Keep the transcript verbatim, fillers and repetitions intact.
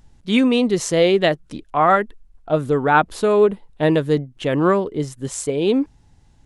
Do you mean to say that the art of the rhapsode and of the general is the same?